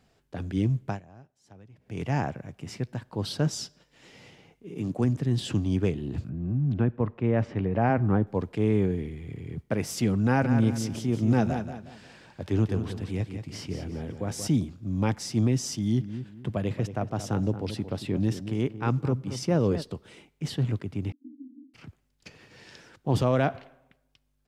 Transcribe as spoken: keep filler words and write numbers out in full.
también para saber esperar a que ciertas cosas encuentren su nivel. No hay por qué acelerar, no hay por qué presionar ni exigir nada. ¿A ti no te gustaría que te hicieran algo así? Máxime si tu pareja está pasando por situaciones que han propiciado esto. Eso es lo que tienes que hacer. Vamos ahora